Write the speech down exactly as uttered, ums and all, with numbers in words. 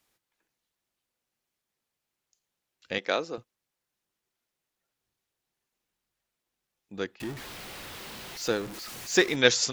É em casa? Daqui? Certo. Sim, e neste,